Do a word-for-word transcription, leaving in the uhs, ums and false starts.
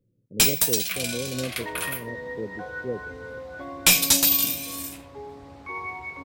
And I guess there's some ornamental plant for the children.